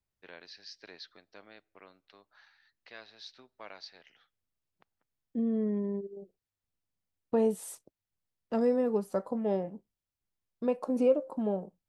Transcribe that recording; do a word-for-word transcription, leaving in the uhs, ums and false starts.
Liberar ese estrés. Cuéntame de pronto, ¿qué haces tú para hacerlo? Mm, pues a mí me gusta como, me considero como